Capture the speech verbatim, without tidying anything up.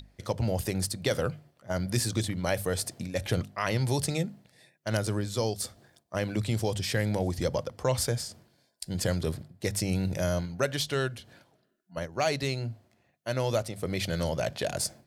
a couple more things together. Um, this is going to be my first election I am voting in. And as a result, I'm looking forward to sharing more with you about the process in terms of getting um, registered, my riding, and all that information and all that jazz.